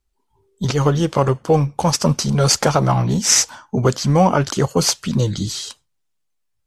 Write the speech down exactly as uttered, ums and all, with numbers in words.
Il est relié par le pont Konstantinos Karamanlis au bâtiment Altiero Spinelli.